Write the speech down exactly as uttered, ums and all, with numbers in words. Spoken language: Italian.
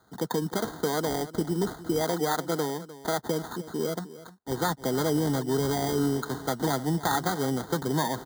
che con persone che di mestiere guardano proprio al sicuro. Esatto, allora io inaugurerei questa prima puntata con il nostro primo